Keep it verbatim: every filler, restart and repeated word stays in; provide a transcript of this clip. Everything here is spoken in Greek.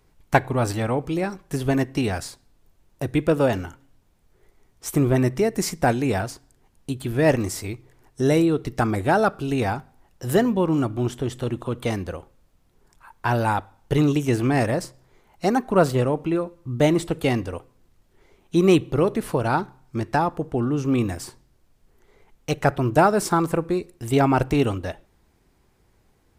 Τα κρουαζιερόπλοια της Βενετίας. Επίπεδο ένα. Στην Βενετία της Ιταλίας, η κυβέρνηση λέει ότι τα μεγάλα πλοία δεν μπορούν να μπουν στο ιστορικό κέντρο. Αλλά πριν λίγες μέρες, ένα κρουαζιερόπλοιο μπαίνει στο κέντρο. Είναι η πρώτη φορά μετά από πολλούς μήνες. Εκατοντάδες άνθρωποι διαμαρτύρονται.